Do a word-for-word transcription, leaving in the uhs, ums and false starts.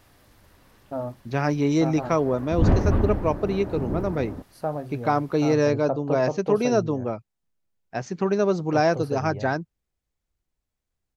हाँ जहाँ ये ये हाँ हाँ। लिखा हुआ है, मैं उसके साथ पूरा प्रॉपर ये करूंगा ना भाई, समझ कि गया। काम का ये हाँ भाई, रहेगा तब तो दूंगा, तब ऐसे तो थोड़ी ना सही है। दूंगा। ऐसे थोड़ी ना बस तब बुलाया तो तो, सही हाँ है। जान